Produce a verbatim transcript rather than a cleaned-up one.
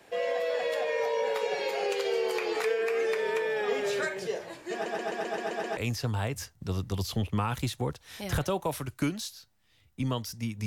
Eenzaamheid, dat het, dat het soms magisch wordt. Ja. Het gaat ook over de kunst. Iemand die... die